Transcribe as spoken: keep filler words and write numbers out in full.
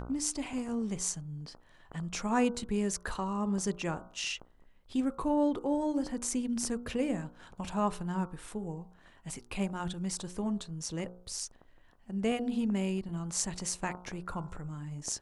Mister Hale listened and tried to be as calm as a judge. He recalled all that had seemed so clear not half an hour before, as it came out of Mister Thornton's lips, and then he made an unsatisfactory compromise.